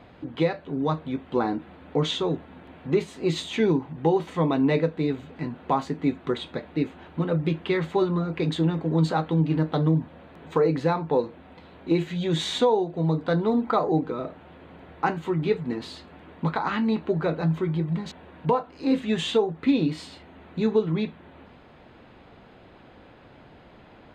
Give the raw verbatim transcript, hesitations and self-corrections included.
get what you plant or sow. This is true both from a negative and positive perspective. Muna be careful mga kaigsunan kung unsa atong ginatanom. For example, if you sow, kung magtanom ka og uh, unforgiveness, makaani pugag unforgiveness. But if you sow peace, you will reap